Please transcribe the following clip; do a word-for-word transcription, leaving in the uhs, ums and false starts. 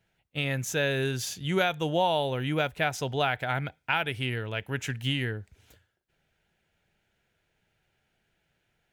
and says, "You have the wall or you have Castle Black. I'm out of here," like Richard Gere.